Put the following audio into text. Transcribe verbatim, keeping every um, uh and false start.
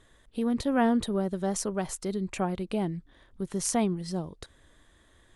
He went around to where the vessel rested and tried again, with the same result.